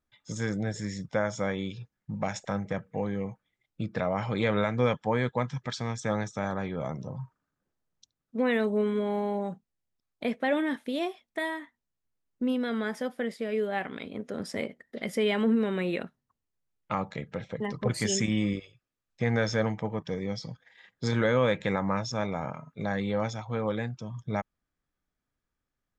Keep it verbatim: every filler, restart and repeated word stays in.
Entonces necesitas ahí bastante apoyo y trabajo. Y hablando de apoyo, ¿cuántas personas te van a estar ayudando? Bueno, como es para una fiesta, mi mamá se ofreció a ayudarme, entonces eh, seríamos mi mamá y yo, Ah, ok, la perfecto, porque cocina. sí tiende a ser un poco tedioso. Entonces luego de que la masa la, la llevas a fuego lento, la